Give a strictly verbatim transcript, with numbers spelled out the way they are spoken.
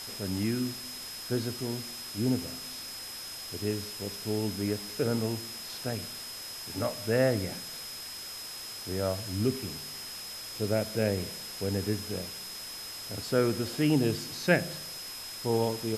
a new physical universe. It is what's called the eternal state. It's not there yet. We are looking to that day when it is there. And so the scene is set for the